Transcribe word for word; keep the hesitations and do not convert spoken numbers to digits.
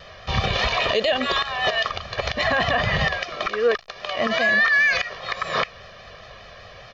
How you doing? You look in pain.